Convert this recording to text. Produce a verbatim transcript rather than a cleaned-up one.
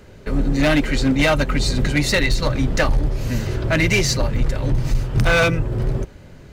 The only criticism, the other criticism, because we've said it's slightly dull, mm. and it is slightly dull. Um,